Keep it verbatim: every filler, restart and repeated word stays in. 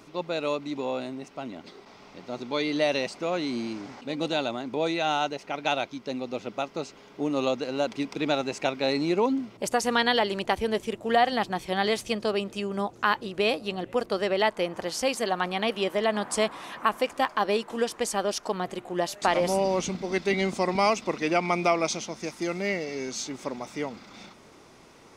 pero vivo en España. Entonces voy a leer esto y vengo de Alemania. Voy a descargar, aquí tengo dos repartos, uno lo de, la primera descarga en Irún. Esta semana la limitación de circular en las nacionales ciento veintiuno A y B y en el puerto de Velate entre seis de la mañana y diez de la noche afecta a vehículos pesados con matrículas pares. Estamos un poquitín informados porque ya han mandado las asociaciones información.